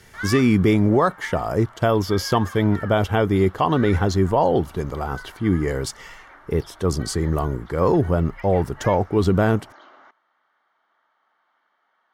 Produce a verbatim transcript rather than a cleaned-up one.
Z, being work-shy, tells us something about how the economy has evolved in the last few years. It doesn't seem long ago when all the talk was about